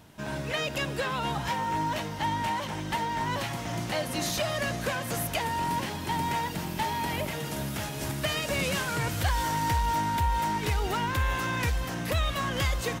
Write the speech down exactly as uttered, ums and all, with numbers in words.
Make him go, uh, uh, uh, as you shoot across the sky.